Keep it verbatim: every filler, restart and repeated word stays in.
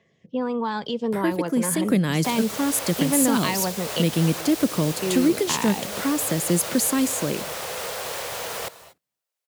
feeling well, even though perfectly I wasn't synchronized across different cells, making it difficult to, to reconstruct uh, processes precisely.